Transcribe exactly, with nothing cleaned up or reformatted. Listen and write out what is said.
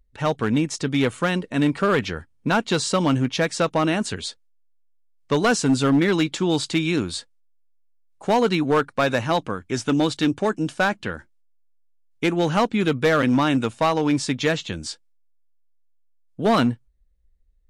helper needs to be a friend and encourager, not just someone who checks up on answers. The lessons are merely tools to use. Quality work by the helper is the most important factor. It will help you to bear in mind the following suggestions. one.